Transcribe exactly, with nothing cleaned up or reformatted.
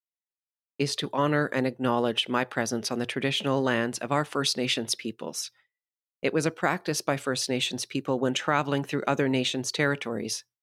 is to honor and acknowledge my presence on the traditional lands of our First Nations peoples. It was a practice by First Nations people when traveling through other nations' territories